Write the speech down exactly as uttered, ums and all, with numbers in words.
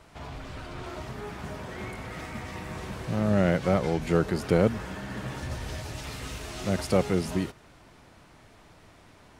Alright, that old jerk is dead. Next up is the